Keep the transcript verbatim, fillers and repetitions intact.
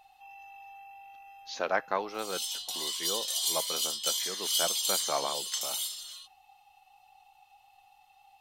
Serà causa d'exclusió la presentació d'ofertes a l'alça.